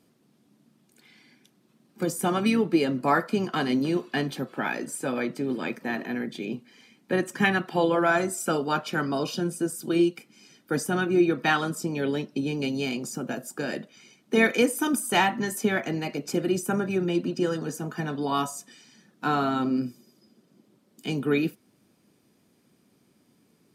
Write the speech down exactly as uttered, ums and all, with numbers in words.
For some of you, will be embarking on a new enterprise. So I do like that energy. But it's kind of polarized, so watch your emotions this week. For some of you, you're balancing your yin and yang, so that's good. There is some sadness here and negativity. Some of you may be dealing with some kind of loss um, and grief.